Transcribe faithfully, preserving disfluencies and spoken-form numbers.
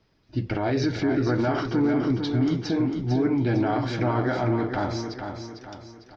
Die Preise für Übernachtungen und Mieten wurden der Nachfrage angepasst.